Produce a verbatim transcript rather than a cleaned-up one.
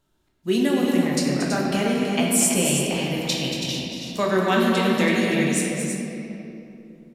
We know a thing or two about getting and staying ahead of change. For over one hundred thirty years,